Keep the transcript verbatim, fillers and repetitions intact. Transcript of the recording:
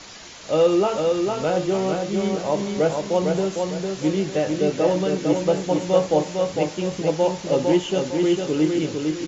A large majority of respondents believe that the government is responsible for making Singapore a gracious place to live in.